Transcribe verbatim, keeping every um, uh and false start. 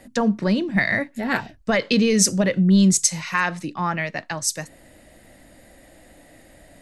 don't blame her. Yeah. But it is what it means to have the honor that Elspeth